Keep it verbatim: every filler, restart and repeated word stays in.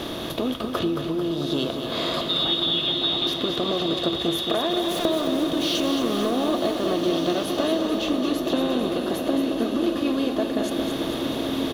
только кривые. Что это может быть как-то исправится в будущем, но эта надежда растает очень быстро, как остались, как были кривые, так и остались.